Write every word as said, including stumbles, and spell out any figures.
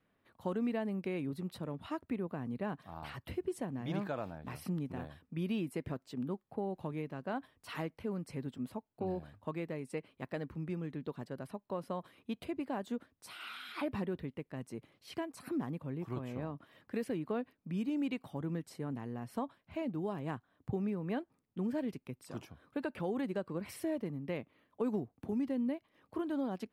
거름이라는 게 요즘처럼 화학 비료가 아니라 아, 다 퇴비잖아요. 미리 깔아놔야죠. 맞습니다. 네. 미리 이제 볏짚 놓고 거기에다가 잘 태운 재도 좀 섞고 네. 거기에다 이제 약간의 분비물들도 가져다 섞어서 이 퇴비가 아주 잘 발효될 때까지 시간 참 많이 걸릴 그렇죠. 거예요. 그래서 이걸 미리미리 거름을 지어 날라서 해 놓아야 봄이 오면 농사를 짓겠죠. 그렇죠. 그러니까 겨울에 네가 그걸 했어야 되는데 어이구 봄이 됐네? 그런데 넌 아직